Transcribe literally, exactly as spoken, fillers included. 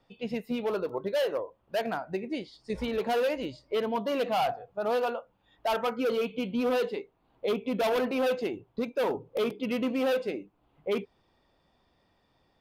TCC বলে দেবো, ঠিক আছে তো? দেখ না, দেখেছিস সিসি লেখা দেখেছিস, এর মধ্যেই লেখা আছে, তার হয়ে গেল। তারপর কি হয়েছে, এইটটি ডি হয়েছে, এইটটি ডবল ডি হয়েছে, ঠিক তো? এইটটি ডিডিবি হয়েছে,